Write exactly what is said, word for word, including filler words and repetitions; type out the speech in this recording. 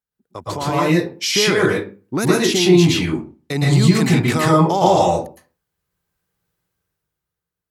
Apply it, share it, let it change you, and you can become all.